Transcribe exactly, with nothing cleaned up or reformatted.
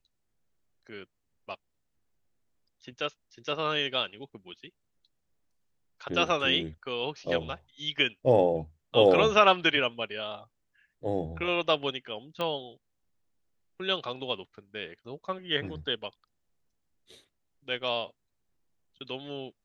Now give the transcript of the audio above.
그 막 진짜 진짜 사나이가 아니고 그 뭐지? 가짜 그, 사나이? 그, 그거 혹시 기억나? 어, 이근. 어, 어, 그런 어, 사람들이란 말이야. 어, 그러다 보니까 엄청 훈련 강도가 높은데, 그래서 혹한기 행군 음, 때 막 내가 저 너무